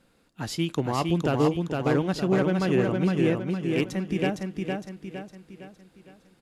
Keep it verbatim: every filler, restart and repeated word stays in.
Así como ha apuntado, Varón aseguraba en mayo de dos mil diez que esta entidad